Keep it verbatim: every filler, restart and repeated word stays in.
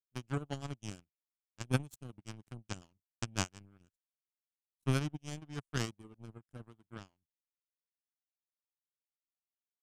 They drove on again, and then the snow began to come down, and not in earnest. So that he began to be afraid they would never cover the ground.